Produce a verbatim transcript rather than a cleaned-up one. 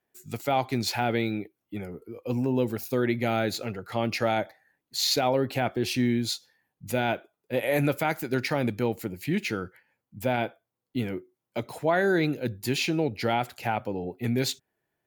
the Falcons having, you know, a little over thirty guys under contract, salary cap issues, that, and the fact that they're trying to build for the future, that, you know, acquiring additional draft capital in this